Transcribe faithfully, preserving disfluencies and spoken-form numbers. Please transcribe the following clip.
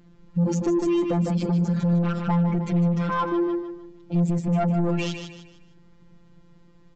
Mussten Sie, dass sich unsere Nachbarn getrennt haben? Es ist mir wurscht.